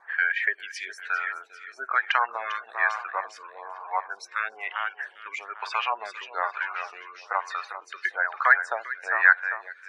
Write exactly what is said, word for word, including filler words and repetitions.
w świetlicy jest wykończona, jest w bardzo ładnym stanie i dobrze wyposażona. Druga, prace dobiegają końca. Jak